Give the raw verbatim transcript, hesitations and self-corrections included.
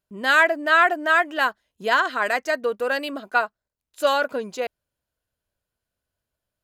नाड नाड नाडला ह्या हाडाच्या दोतोरांनी म्हाका. चॉर खंयचे!